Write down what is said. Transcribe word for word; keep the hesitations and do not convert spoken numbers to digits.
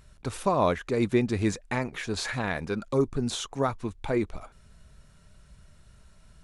Defarge gave into his anxious hand an open scrap of paper.